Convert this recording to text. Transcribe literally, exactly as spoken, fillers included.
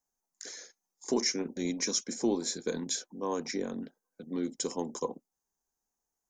Fortunately, just before this event, Ma Jian had moved to Hong Kong.